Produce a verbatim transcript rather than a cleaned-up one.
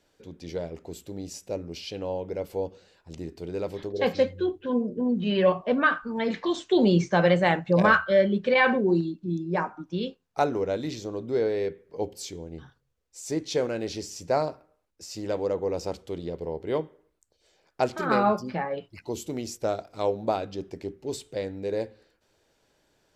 tutti, cioè al costumista, allo scenografo, al direttore della Cioè fotografia. c'è tutto un, un giro. E ma mh, il costumista, per esempio, Eh, ma eh, li crea lui gli abiti? allora, lì ci sono due opzioni. Se c'è una necessità, si lavora con la sartoria proprio, Ah, altrimenti ok. il costumista ha un budget che può spendere